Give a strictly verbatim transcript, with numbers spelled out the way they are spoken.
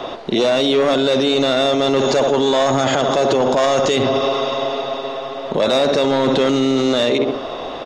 يا أيها الذين آمنوا اتقوا الله حق تقاته ولا تموتن